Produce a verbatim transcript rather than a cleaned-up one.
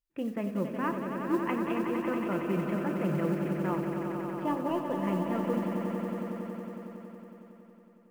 Kinh doanh hợp pháp giúp anh em yên tâm vào tiền cho các giải đấu thịt đỏ. Trang web vận hành theo tôn